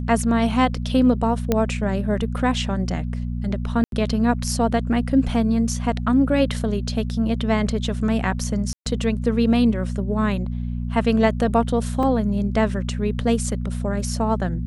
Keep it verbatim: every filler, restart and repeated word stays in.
As my head came above water, I heard a crash on deck, and upon getting up saw that my companions had ungratefully taken advantage of my absence to drink the remainder of the wine, having let the bottle fall in the endeavor to replace it before I saw them.